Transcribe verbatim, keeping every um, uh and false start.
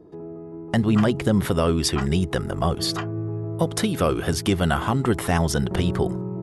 And we make them for those who need them the most. Optivo has given one hundred thousand people